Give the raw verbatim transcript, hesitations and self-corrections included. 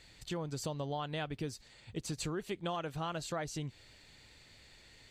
joins us on the line now because it's a terrific night of harness racing.